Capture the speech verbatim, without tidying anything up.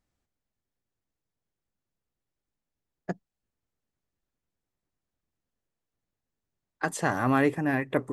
আচ্ছা, আমার এখানে আরেকটা